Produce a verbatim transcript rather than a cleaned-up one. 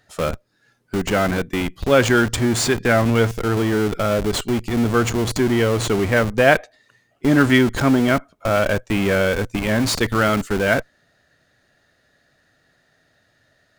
uh, who John had the pleasure to sit down with earlier uh, this week in the virtual studio. So we have that interview coming up uh, at the uh, at the end. Stick around for that.